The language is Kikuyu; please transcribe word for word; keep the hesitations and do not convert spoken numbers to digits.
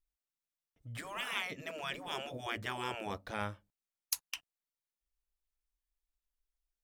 July nĩ mweri wa mũgwanja wa mwaka.